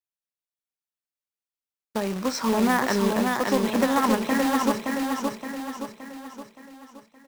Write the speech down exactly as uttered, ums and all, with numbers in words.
طيب بُص هو أنا ال الخطوة الوحيدة اللي أنا عملتها إن أنا شُفت